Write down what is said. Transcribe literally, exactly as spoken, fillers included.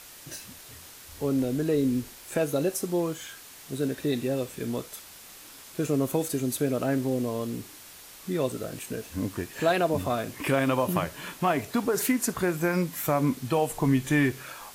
und äh, Millen Fest der Litzeburg sind eine kleine Jahre für Mod zwischen hundertfünfzig und zweihundert Einwohner und wie also dein Schnitt. Okay. Klein aber fein. Klein aber fein. Mike, du bist Vizepräsident vom Dorfkomitee